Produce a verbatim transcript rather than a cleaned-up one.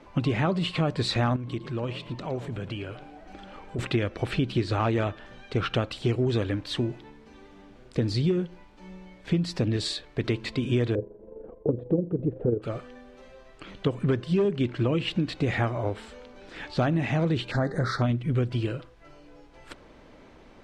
Und die Herrlichkeit des Herrn geht leuchtend auf über dir, ruft der Prophet Jesaja der Stadt Jerusalem zu. Denn siehe, Finsternis bedeckt die Erde und dunkel die Völker. Doch über dir geht leuchtend der Herr auf. Seine Herrlichkeit erscheint über dir.